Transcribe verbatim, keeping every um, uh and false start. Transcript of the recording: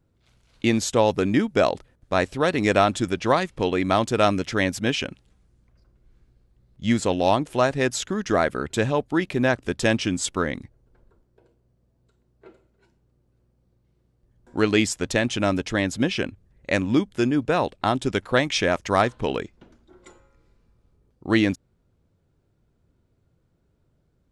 Install the new belt by threading it onto the drive pulley mounted on the transmission. Use a long flathead screwdriver to help reconnect the tension spring. Release the tension on the transmission and loop the new belt onto the crankshaft drive pulley. Reinstall